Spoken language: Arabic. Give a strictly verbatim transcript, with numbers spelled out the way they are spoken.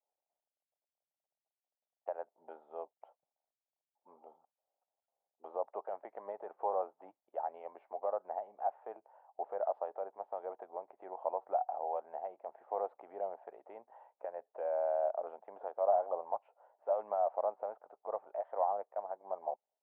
تلات بالضبط. بالض بالضبط، وكان في كمية الفُرَص دي، يعني مش مجرّد نهائي مقفّل وفرقة سيطرت مثلًا وجابت أجوان كتير وخلاص، لأ، هو النهائي كان فيه فُرَص كبيرة من الفرقتين، كانت أرجنتين مسيطرة أغلب الماتش، بس أول ما فرنسا مسكت الكورة في الآخر وعملت كام هجمة المو